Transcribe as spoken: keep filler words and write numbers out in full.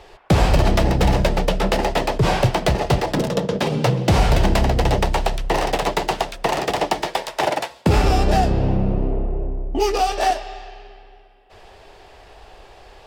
Move on it.